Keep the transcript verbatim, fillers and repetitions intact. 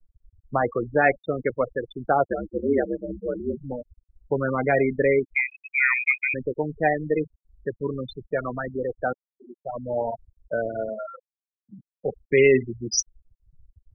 Michael Jackson, che può essere citato anche lui, aveva un dualismo, come magari Drake con Kendrick, seppur non si siano mai direttamente, diciamo, eh, offesi,